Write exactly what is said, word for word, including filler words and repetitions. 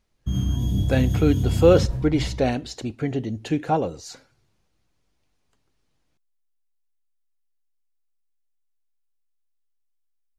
They include the first British stamps to be printed in two colours.